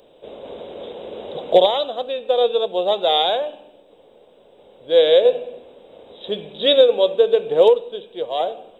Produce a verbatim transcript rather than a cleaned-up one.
কোরআন হাদিস দ্বারা যেটা বোঝা যায় যে সিজ্জিনের মধ্যে যে ঢেউর সৃষ্টি হয়